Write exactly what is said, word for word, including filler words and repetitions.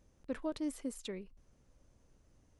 But what is history?